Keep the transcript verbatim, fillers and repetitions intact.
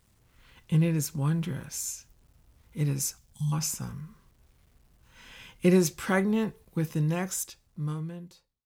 And it is wondrous. It is awesome. It is pregnant with the next moment